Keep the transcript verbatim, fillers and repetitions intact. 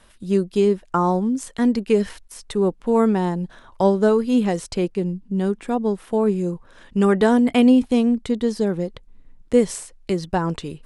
you give alms and gifts to a poor man, although he has taken no trouble for you, nor done anything to deserve it. This is bounty.